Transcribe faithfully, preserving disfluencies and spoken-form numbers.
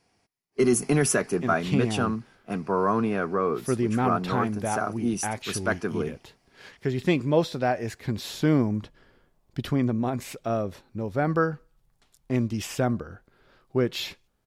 It is intersected by Mitcham and Boronia roads, for the which amount run of time north and that southeast, we actually respectively. Eat it. Because you think most of that is consumed between the months of November and December, which